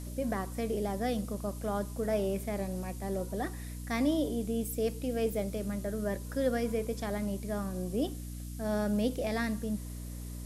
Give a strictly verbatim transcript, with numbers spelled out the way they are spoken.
Back side ఇలాగా ఇంకొక cloth కూడా వేసారనమాట లోపల. కానీ ఇది సేఫ్టీ వైజ్ అంటే ఏమంటారు వర్క్ వైజ్ అయితే చాలా నీట్గా ఉంది. మీకు ఎలా అనిపించింది?